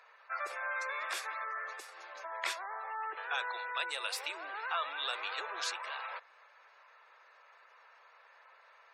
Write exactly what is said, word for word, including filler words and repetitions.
Acompanya l'estiu amb la millor música.